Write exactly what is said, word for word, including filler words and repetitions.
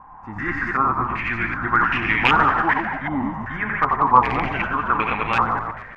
Здесь сразу случилось небольшой ремонт, и единственное, что возможно, что-то в этом плане